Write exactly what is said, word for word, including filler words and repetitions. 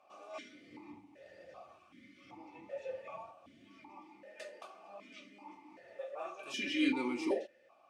Sushi in the show.